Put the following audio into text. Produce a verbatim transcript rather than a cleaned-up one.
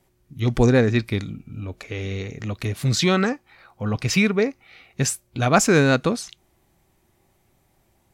yo podría decir que lo que, lo que funciona o lo que sirve es la base de datos